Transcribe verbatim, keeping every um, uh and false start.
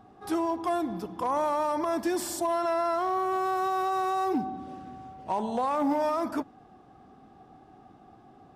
قد قامت الصلاة الله أكبر.